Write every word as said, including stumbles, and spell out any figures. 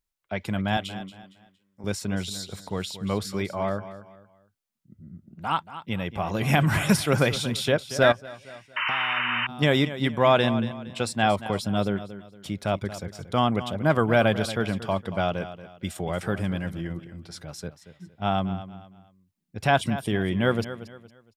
I can imagine listeners, of course, mostly are not in a polyamorous relationship. So, um, you know, you, you brought in just now, of course, another key topic, Sex at Dawn, which I've never read. I just heard him talk about it before. I've heard him interview and discuss it. Um, attachment theory, nervous